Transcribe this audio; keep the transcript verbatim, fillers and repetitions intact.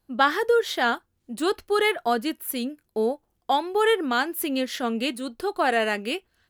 বাহাদুর শাহ যোধপুরের অজিত সিং ও অম্বরের মান সিংয়ের সঙ্গে যুদ্ধ করার আগে